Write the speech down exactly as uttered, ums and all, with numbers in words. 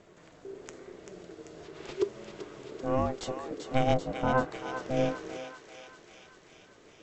Мультик.